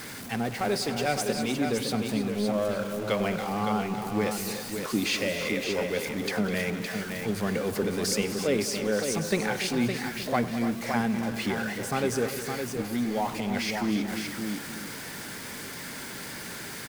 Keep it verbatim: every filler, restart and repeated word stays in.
And I try to suggest that maybe there's something more going on with cliche or with returning over and over to the same place, where something actually quite new can appear. It's not as if re-walking a street